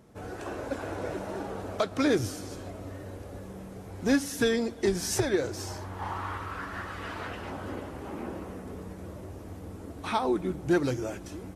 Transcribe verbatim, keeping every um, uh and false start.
But please, this thing is serious. How would you behave like that?